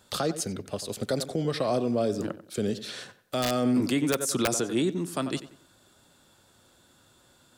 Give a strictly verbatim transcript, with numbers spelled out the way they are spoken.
dreizehn gepasst, auf eine ganz komische Art und Weise, ja. finde ich. Ähm, Im Gegensatz zu Lasse Reden fand ich